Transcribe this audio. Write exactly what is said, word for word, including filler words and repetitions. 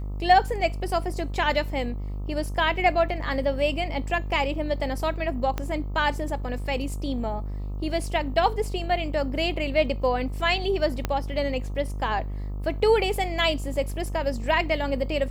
Clerks in the express office took charge of him. He was carted about in another wagon. A truck carried him with an assortment of boxes and parcels upon a ferry steamer. He was trucked off the steamer into a great railway depot, and finally he was deposited in an express car. For two days and nights, this express car was dragged along at the tail of